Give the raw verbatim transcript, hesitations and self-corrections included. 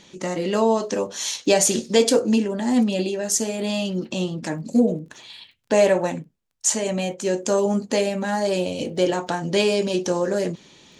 visitar el otro y así. De hecho, mi luna de miel iba a ser en, en Cancún, pero bueno, se metió todo un tema de, de la pandemia y todo lo demás.